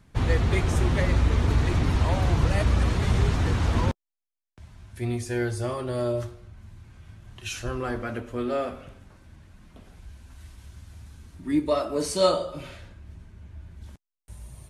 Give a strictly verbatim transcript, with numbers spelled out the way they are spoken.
That big suitcase with the big old black wheels. Phoenix, Arizona. The Shrimp Light about to pull up. Reebok, what's up?